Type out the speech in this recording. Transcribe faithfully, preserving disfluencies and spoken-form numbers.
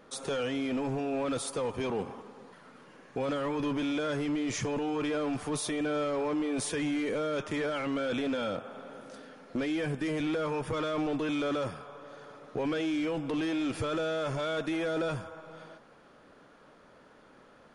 نستعينه ونستغفره ونعوذ بالله من شرور أنفسنا ومن سيئات أعمالنا، من يهده الله فلا مضل له ومن يضلل فلا هادي له.